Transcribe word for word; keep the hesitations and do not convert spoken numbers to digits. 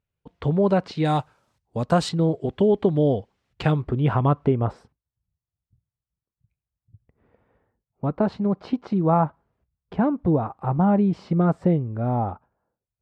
友達や私の弟もキャンプにハマっています。私の父はキャンプはあまりしませんが、